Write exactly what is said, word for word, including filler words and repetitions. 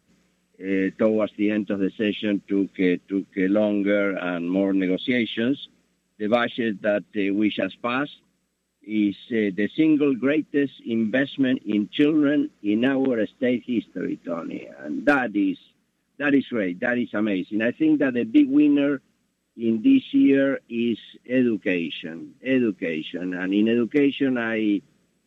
Uh, towards the end of the session took uh, took uh, longer and more negotiations. The budget that uh, we just passed is uh, the single greatest investment in children in our state history, Tony, and that is that is great. That is amazing. I think that the big winner in this year is education. Education, and in education, I